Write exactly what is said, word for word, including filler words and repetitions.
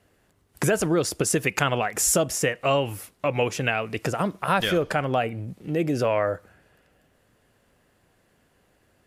because that's a real specific kind of like subset of emotionality. Because I'm I yeah. feel kind of like niggas are